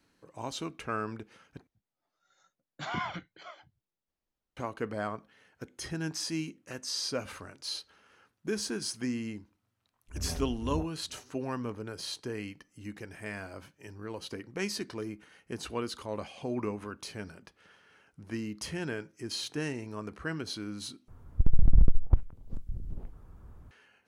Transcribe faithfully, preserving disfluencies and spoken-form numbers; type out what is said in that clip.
Also termed, talk about a tenancy at sufferance. This is the, it's the lowest form of an estate you can have in real estate. Basically, it's what is called a holdover tenant. The tenant is staying on the premises